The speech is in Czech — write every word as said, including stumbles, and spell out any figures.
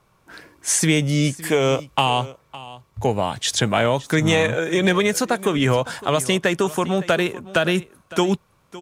Svědík, Svědík a... Kováč třeba, jo? Klidně, nebo něco takového. A vlastně tady tou formou tady, tady tou